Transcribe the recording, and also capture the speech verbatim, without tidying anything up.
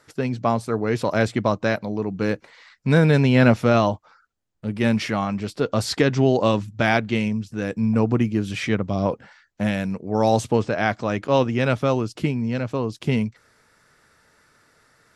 things bounce their way. So I'll ask you about that in a little bit. And then in the N F L, again, Sean, just a, a schedule of bad games that nobody gives a shit about. And we're all supposed to act like, oh, the N F L is king. The N F L is king.